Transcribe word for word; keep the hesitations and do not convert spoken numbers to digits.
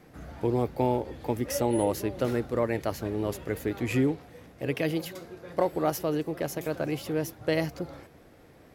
por uma convicção nossa e também por orientação do nosso prefeito Gil, era que a gente procurasse fazer com que a secretaria estivesse perto